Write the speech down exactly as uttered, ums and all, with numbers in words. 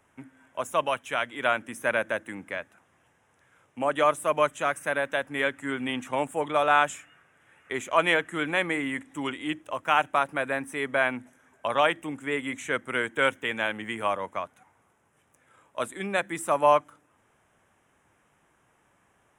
a szabadság iránti szeretetünket. Magyar szabadság szeretet nélkül nincs honfoglalás, és anélkül nem éljük túl itt a Kárpát-medencében a rajtunk végig söprő történelmi viharokat. Az ünnepi szavak